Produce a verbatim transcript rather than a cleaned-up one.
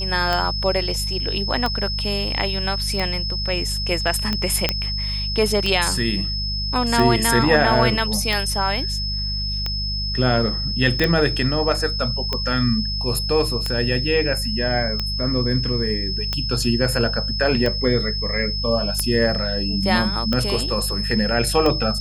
ni nada por el estilo. Y bueno, creo que hay una opción en tu país que es bastante cerca, que sería Sí, una sí, buena, una sería buena algo. opción, ¿sabes? Claro, y el tema de que no va a ser tampoco tan costoso, o sea, ya llegas y ya estando dentro de, de Quito, si llegas a la capital, ya puedes recorrer toda la sierra y no, Ya, no ok. es costoso en general, solo transporte.